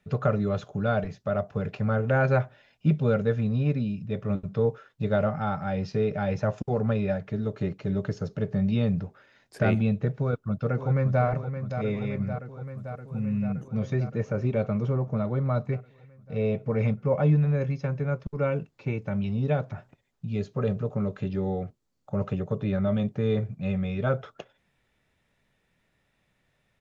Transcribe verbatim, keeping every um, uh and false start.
cardiovasculares para poder quemar grasa y poder definir y de pronto llegar a, a ese, a esa forma ideal que es lo que, que es lo que estás pretendiendo. Sí. También te puedo de pronto recomendar, recomendar, eh, recomendar, recomendar, recomendar, mm, no sé si te estás hidratando solo con agua y mate. Eh, por ejemplo, hay un energizante natural que también hidrata y es, por ejemplo, con lo que yo, con lo que yo cotidianamente eh, me hidrato.